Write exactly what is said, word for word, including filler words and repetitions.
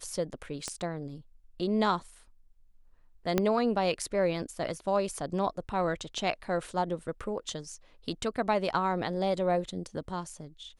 said the priest sternly. "Enough." Then, knowing by experience that his voice had not the power to check her flood of reproaches, he took her by the arm and led her out into the passage.